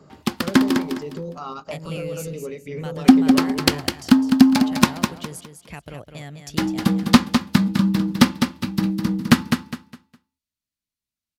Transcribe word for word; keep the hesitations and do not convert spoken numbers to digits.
যেহেতু এখন আমরা যদি বলি বিভিন্ন মার্কেটে check out, which is just capital M T M.